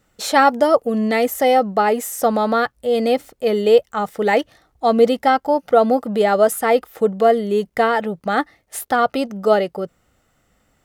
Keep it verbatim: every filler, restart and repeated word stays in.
ख्रिष्टाब्द उन्नाइस सय बाइससम्ममा एनएफएलले आफूलाई अमेरिकाको प्रमुख व्यावसायिक फुटबल लिगका रूपमा स्थापित गरेको थियो।